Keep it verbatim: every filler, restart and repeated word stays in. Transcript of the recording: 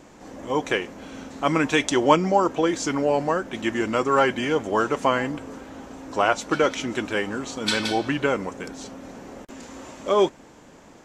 Okay, I'm going to take you one more place in Walmart to give you another idea of where to find glass production containers, and then we'll be done with this. Oh.